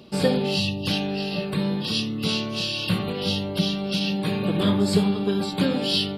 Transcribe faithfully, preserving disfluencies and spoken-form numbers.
Say shh, shh, shh, shh, shh, shh. The mama's all of us do shh.